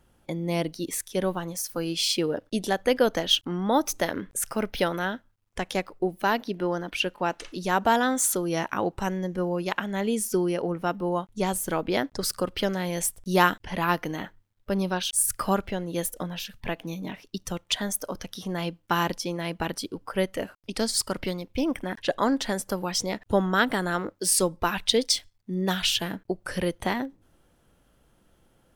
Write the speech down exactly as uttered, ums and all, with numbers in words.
energii, skierowanie swojej siły. I dlatego też mottem Skorpiona, tak jak u Wagi było na przykład ja balansuję, a u Panny było ja analizuję, u Lwa było ja zrobię, to u Skorpiona jest ja pragnę. Ponieważ Skorpion jest o naszych pragnieniach i to często o takich najbardziej, najbardziej ukrytych. I to jest w Skorpionie piękne, że on często właśnie pomaga nam zobaczyć nasze ukryte